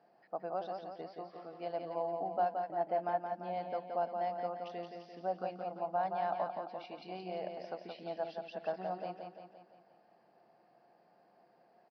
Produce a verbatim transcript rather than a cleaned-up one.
Po wyborze sołtysów wiele było uwag na temat niedokładnego czy złego informowania o tym, co się dzieje. Sołtysi nie zawsze przekazują tej